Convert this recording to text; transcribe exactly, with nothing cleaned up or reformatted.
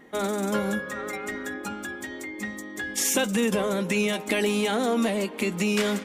सदरां दियां कलियां महकदियां